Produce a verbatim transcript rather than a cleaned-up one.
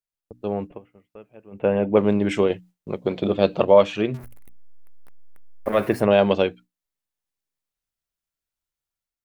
تمنتاشر. طيب حلو، انت يعني اكبر مني بشويه، انا كنت دفعه اربعة وعشرين. عملت إيه في ثانويه عامه طيب؟